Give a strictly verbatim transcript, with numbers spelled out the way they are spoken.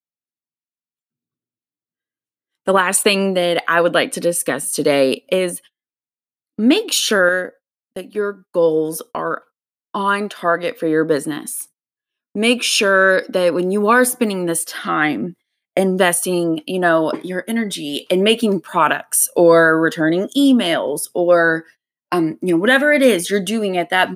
The last thing that I would like to discuss today is make sure that your goals are on target for your business. Make sure that when you are spending this time investing, you know, your energy in making products or returning emails or, um, you know, whatever it is you're doing at that